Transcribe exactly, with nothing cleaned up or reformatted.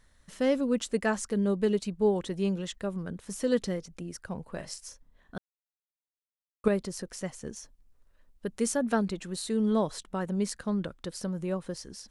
The favour which the Gascon nobility bore to the English government facilitated these conquests and greater successes, but this advantage was soon lost by the misconduct of some of the officers.